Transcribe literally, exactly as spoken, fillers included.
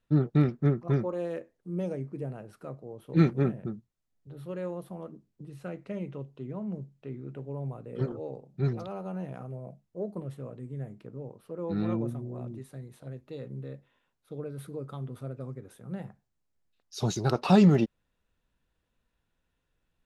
うんうんうんうあ、こんれ目が行くじゃないですか、こうそううんいうね。うんうんで、それをその実際手に取って読むっていうところまでうんをうんなかなかね、あの多くの人はできないけど、それをう村子さんはん。実際にされて、で、それですごい感動されたわけですよね。そうですね。なんかタイムリー